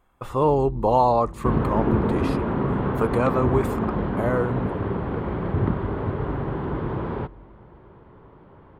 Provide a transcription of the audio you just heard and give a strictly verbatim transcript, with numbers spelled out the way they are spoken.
Though barred from competition, together with Aaron